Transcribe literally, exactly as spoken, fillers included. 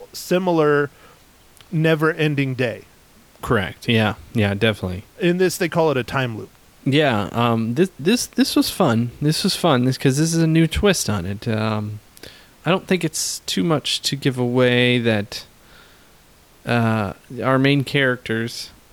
similar never-ending day. Correct. Yeah. Yeah, definitely. In this, they call it a time loop. Yeah. Um, this this this was fun. This was fun because this, this is a new twist on it. Um, I don't think it's too much to give away that uh, our main characters